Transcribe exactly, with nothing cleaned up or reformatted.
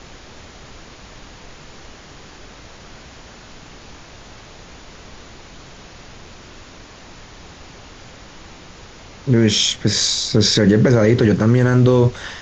Uy, pues se se oye pesadito. Yo también ando